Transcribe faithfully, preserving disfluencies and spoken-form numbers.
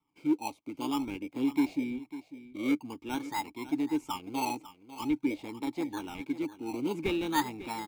ही हॉस्पिटलां मेडिकल केशी एक म्हटल्यार सारके कितें ते सांगनात आनी पेशंटाचे भलायकेचे पडूनच गेल्ले ना हांकां.